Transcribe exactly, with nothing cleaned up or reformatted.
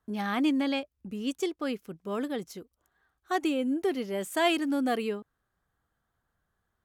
ഞാൻ ഇന്നലെ ബീച്ചിൽ പോയി ഫുട്ബോൾ കളിച്ചു. അത് എന്തൊരു രസായിരുന്നൂന്നറിയോ.